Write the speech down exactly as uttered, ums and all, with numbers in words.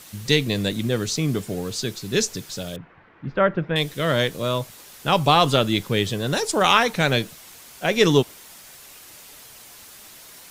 Dignan that you've never seen before, a sadistic side. You start to think, all right, well, now Bob's out of the equation. And that's where I kind of, I get a little